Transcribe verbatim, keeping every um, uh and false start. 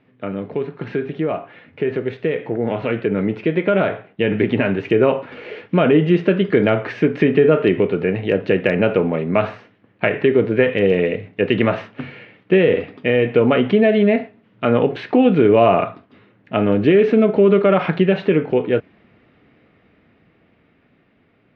あの高速化するときは計測してここが遅いっていうのを見つけてからやるべきなんですけど、まあレイジースタティックなくすついでだということでね、やっちゃいたいなと思います。はい、ということで、えー、やっていきます。で、えっとまあいきなりね、あのオプス構図はあの ジェイエス のコードから吐き出してるやつ